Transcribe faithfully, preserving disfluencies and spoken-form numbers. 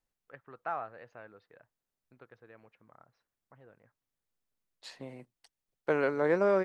explotaba esa velocidad. Siento que sería mucho más, más idóneo. Sí, pero lo- yo lo veo